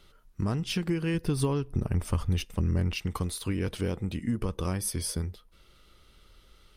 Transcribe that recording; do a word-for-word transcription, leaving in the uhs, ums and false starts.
Manche Geräte sollten einfach nicht von Menschen konstruiert werden, die über dreißig sind.